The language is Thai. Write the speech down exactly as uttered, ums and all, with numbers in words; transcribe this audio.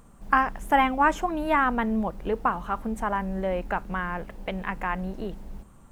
แสดงว่าช่วงนี้ยามันหมดหรือเปล่าคะคุณสรัญเลยกลับมาเป็นอาการนี้อีก